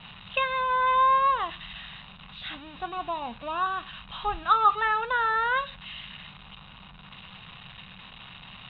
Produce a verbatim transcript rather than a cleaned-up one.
แกฉันจะมาบอกว่าผลออกแล้วนะ